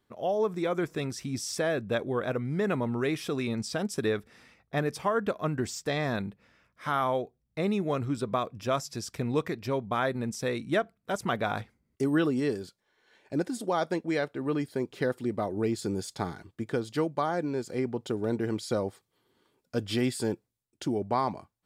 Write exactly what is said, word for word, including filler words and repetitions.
all of the other things he's said that were at a minimum racially insensitive. And it's hard to understand how anyone who's about justice can look at Joe Biden and say, yep, that's my guy. It really is. And this is why I think we have to really think carefully about race in this time, because Joe Biden is able to render himself adjacent to Obama.